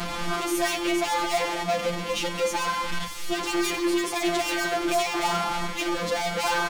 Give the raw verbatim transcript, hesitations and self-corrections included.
के साथ